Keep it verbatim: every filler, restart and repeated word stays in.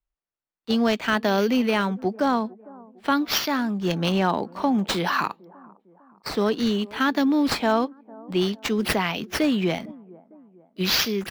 因为他的力量不够，方向也没有控制好，所以他的木球离主宰最远。于是